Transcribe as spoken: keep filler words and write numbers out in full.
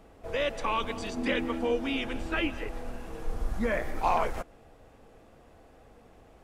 Their targets is dead before we even seize it. Yeah, I've...